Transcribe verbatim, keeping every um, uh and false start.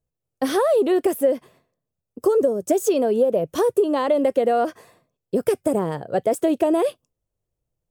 はい、ルーカス。今度ジェシーの家でパーティーがあるんだけど、よかったら私と行かない？